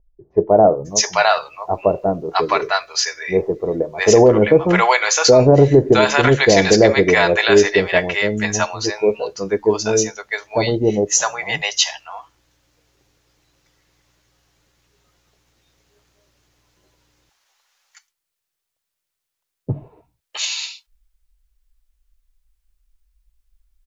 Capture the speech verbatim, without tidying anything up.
separado, ¿no? Separado, ¿no? Apartándose, Apartándose de, de ese problema. De ese Pero, bueno, problema. Son, Pero bueno, esas son todas esas reflexiones, todas esas reflexiones que me quedan de la serie. Mira que pensamos en un montón de cosas, siento que es muy, está muy bien hecha, está muy bien hecha, ¿no?